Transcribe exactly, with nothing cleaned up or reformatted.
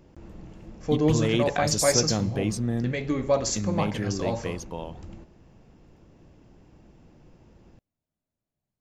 For he those who cannot find spices from home, they make do with what the supermarket has to offer. Baseball.